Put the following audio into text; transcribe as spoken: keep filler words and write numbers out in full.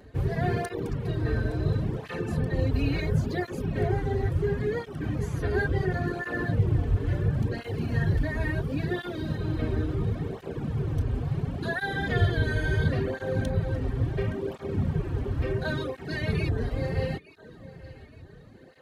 Maybe it's just better if you let me sum it up. Baby, I love you. Oh, oh baby.